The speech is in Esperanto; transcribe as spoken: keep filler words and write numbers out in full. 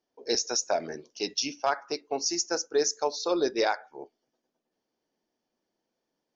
estas tamen, ke ĝi fakte konsistas preskaŭ sole de akvo.